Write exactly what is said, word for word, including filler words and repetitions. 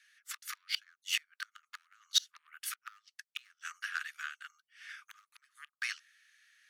fått för sig att tjurtunnan bar ansvaret för allt elände här i världen. Och han kom ihåg bilden